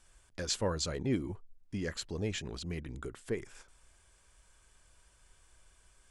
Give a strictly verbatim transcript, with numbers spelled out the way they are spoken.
As far as I knew, the explanation was made in good faith.